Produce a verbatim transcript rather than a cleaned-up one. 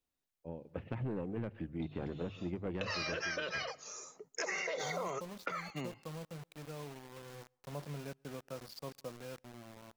اه بس احنا نعملها في البيت، يعني بلاش نجيبها جاهزة زي كل سنة. اه خلاص نجيب شوية طماطم كده، والطماطم اللي هي بتبقى بتاعت الصلصة اللي هي